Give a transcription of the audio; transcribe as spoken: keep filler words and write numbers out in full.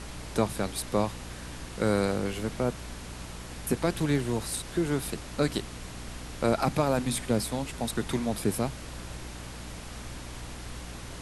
j'adore faire du sport. Euh, je vais pas... C'est pas tous les jours ce que je fais. Ok. Euh, à part la musculation, je pense que tout le monde fait ça.